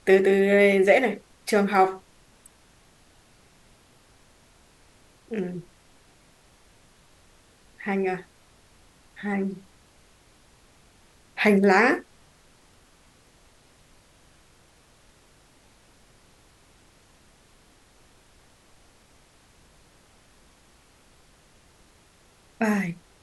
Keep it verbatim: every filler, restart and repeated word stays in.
Từ từ đây dễ này. Trường học. Ừ. Hành à? Hành. Hành lá. Bài.